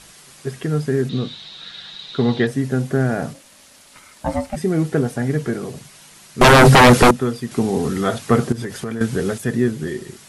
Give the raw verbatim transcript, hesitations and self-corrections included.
Es que no sé, no, como que así tanta... O sea, es que sí me gusta la sangre, pero no me gusta tanto así como las partes sexuales de las series de